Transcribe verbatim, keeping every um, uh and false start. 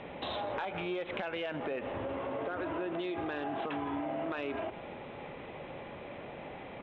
Aguillas Calientes. That was the nude man from Maeve.